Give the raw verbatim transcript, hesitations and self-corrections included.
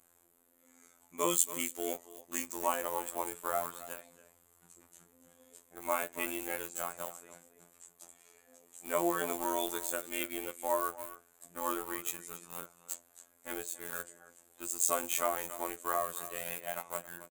Most people leave the light on twenty-four hours a day. In my opinion, that is not healthy. Nowhere in the world, except maybe in the far northern reaches of the hemisphere, does the sun shine twenty-four hours a day at one hundred